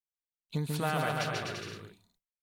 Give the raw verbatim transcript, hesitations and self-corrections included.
inflammatory